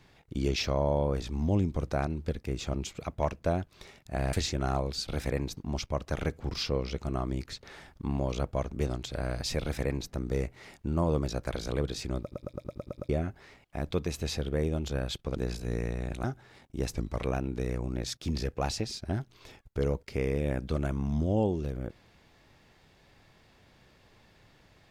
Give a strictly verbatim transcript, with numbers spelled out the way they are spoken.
I això és molt important perquè això ens aporta eh, professionals, referents, ens porta recursos econòmics, ens aporta bé, doncs, eh, ser referents també no només a Terres de l'Ebre, sinó ja, eh, tot aquest servei doncs, es pot des de là, ja estem parlant d'unes quinze places, eh, però que dona molt de